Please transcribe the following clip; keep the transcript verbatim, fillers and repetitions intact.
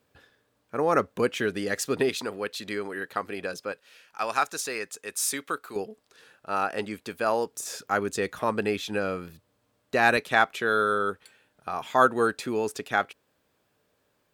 I don't want to butcher the explanation of what you do and what your company does, but I will have to say it's it's super cool. Uh, and you've developed, I would say, a combination of data capture, uh, hardware tools to capture